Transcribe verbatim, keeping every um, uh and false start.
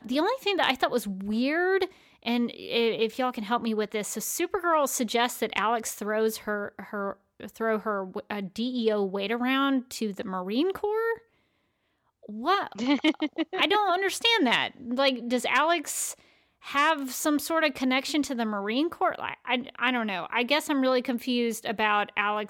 The only thing that I thought was weird, and if y'all can help me with this, so Supergirl suggests that Alex throws her her throw her a D E O weight around to the Marine Corps. What? I don't understand that. Like, does Alex have some sort of connection to the Marine Corps? Like, I I don't know. I guess I'm really confused about Alex